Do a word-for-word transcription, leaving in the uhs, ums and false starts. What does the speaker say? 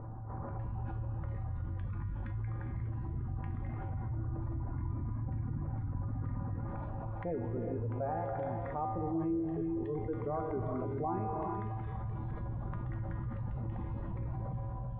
Okay, we're going to do the back and top of the wing just a little bit darker than the flank.